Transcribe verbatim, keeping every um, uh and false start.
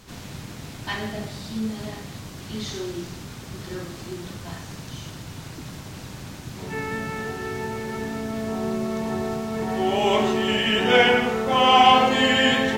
Pamiętam Himmlera i Jolie, którego film to patrzeć.